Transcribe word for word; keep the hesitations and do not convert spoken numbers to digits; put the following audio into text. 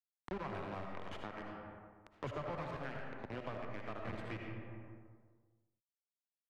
Punainen laukaus, koska punaisen jotain tekee tarpeeksi.